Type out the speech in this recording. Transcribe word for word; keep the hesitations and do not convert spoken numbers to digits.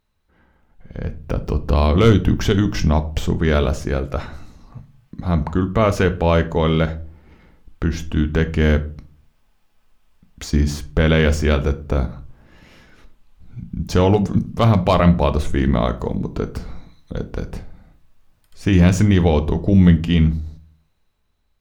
Että tota, löytyykö se yksi napsu vielä sieltä? Hän kyllä pääsee paikoille, pystyy tekemään siis pelejä sieltä, että se on ollut vähän parempaa tuossa viime aikoina, mutta et, et, et. siihen se nivoutuu kumminkin.